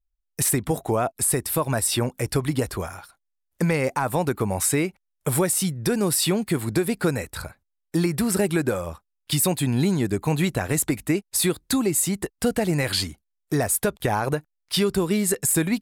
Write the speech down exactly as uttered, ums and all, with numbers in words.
C'est pourquoi cette formation est obligatoire. Mais avant de commencer, voici deux notions que vous devez connaître. Les douze règles d'or, qui sont une ligne de conduite à respecter sur tous les sites TotalEnergies. La Stop Card, qui autorise celui